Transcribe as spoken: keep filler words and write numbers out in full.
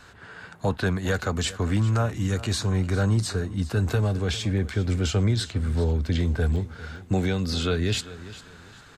O tym, jaka być powinna i jakie są jej granice. I ten temat właściwie Piotr Wyszomirski wywołał tydzień temu, mówiąc, że jeśli